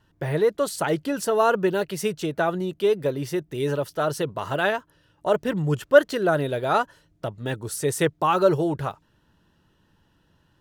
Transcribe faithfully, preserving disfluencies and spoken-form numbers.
पहले तो साइकिल सवार बिना किसी चेतावनी के गली से तेज रफ़्तार से बाहर आया और फिर मुझ पर चिल्लाने लगा तब मैं गुस्से से पागल हो उठा।